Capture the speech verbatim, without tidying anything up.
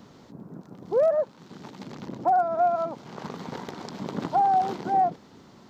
Woo! Oh! Oh, crap!